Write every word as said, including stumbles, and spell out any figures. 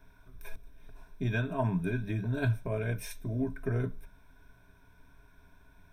I den andre dynet var det et stort gløp.